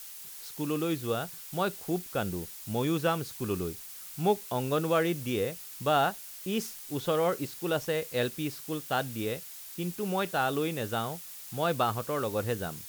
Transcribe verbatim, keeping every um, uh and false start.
স্কুললৈ যোৱা মই খুব কান্দো ময়ো যাম স্কুললৈ মোক অংগনৱাড়ীত দিয়ে বা ইচ ওচৰৰ স্কুল আছে এল পি স্কুল তাত দিয়ে কিন্তু মই তালৈ নেযাওঁ মই বাহঁতৰ লগতহে যাম